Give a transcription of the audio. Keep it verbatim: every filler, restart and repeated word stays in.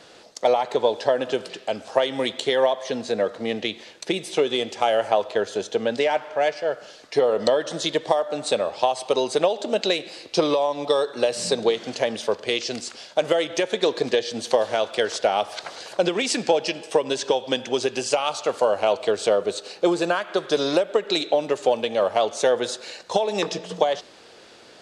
A lack of alternative and primary care options in our community feeds through the entire healthcare system, and they add pressure to our emergency departments and our hospitals, and ultimately to longer lists and waiting times for patients and very difficult conditions for our healthcare staff. And the recent budget from this government was a disaster for our healthcare service. It was an act of deliberately underfunding our health service, calling into question